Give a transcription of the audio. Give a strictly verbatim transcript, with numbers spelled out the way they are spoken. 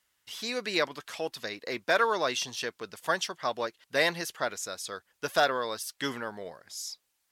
he would be able to cultivate a better relationship with the French Republic than his predecessor, the Federalist Gouverneur Morris.